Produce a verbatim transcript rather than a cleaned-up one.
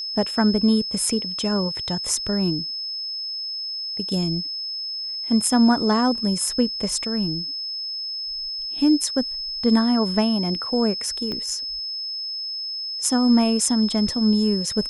that from beneath the seat of Jove doth spring. Begin, and somewhat loudly sweep the string. Hence with denial vain and coy excuse. So may some gentle muse with